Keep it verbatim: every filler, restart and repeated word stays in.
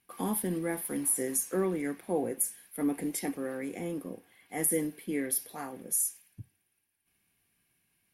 often references earlier poets from a contemporary angle, as in Piers Plowless.